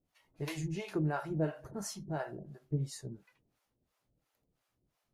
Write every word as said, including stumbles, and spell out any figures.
Elle est jugée comme la rivale principale de Payson.